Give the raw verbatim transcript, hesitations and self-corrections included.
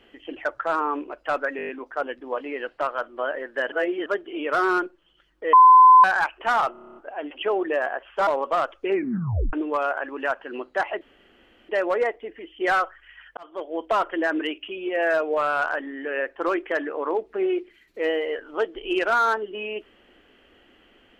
الحكام التابع للوكالة الدولية للطاقة الذرية ضد إيران اعتاب الجولة السابقة بين والولايات المتحدة، ويأتي في سياق الضغوطات الأمريكية والترويكا الأوروبي ضد إيران